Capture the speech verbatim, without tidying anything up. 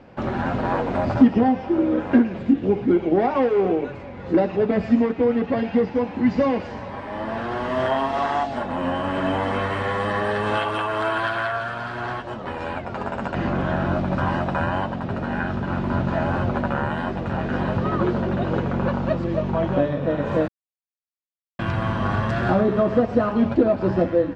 Ce qui prouve, ce qui prouve que, waouh, l'acrobatie moto n'est pas une question de puissance. Ah oui, non, ça c'est un rupteur, ça s'appelle.